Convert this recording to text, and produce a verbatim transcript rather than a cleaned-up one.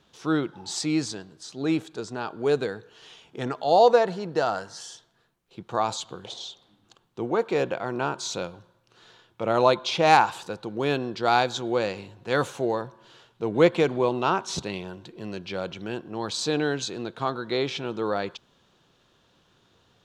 fruit in season. Its leaf does not wither. In all that he does, he prospers. The wicked are not so, but are like chaff that the wind drives away. Therefore, the wicked will not stand in the judgment, nor sinners in the congregation of the righteous.